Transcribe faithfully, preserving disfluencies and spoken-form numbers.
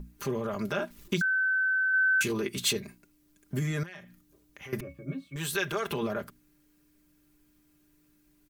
programda iki yılı için büyüme hedefimiz yüzde dört olarak